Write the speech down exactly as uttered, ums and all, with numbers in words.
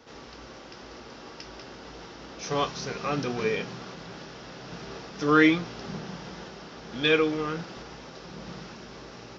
trunks and underwear. Three, middle one,